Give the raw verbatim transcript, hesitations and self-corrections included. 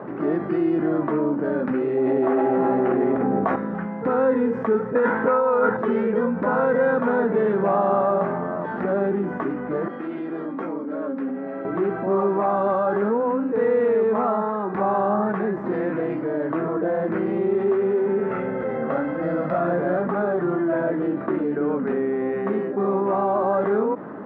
திருமுகமே பரிசுத்த போற்றிடும் பரமதேவா தரிசிக்க திருமுகமே இப்போ வாரும் தேவா வான சேனைகளுடனே வந்து வரமருள் அளித்திடுவே இப்போ வாரும்